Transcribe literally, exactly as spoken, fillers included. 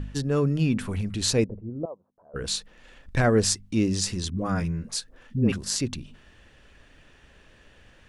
There's no need for him to say that he loves Paris. Paris is his wine's natal city.